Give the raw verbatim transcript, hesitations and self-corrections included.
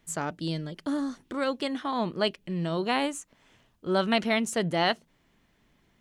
soppy and like, oh, broken home. Like, no, guys. Love my parents to death.